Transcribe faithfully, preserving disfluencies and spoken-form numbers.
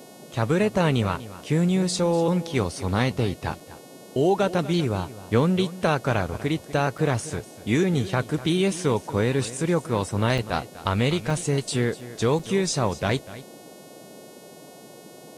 キャブレターには吸入消音器を備えていた。大型 B はよんリッターからろくリッタークラス、優に ひゃくピーエス を超える出力を備えたアメリカ製中上級車を代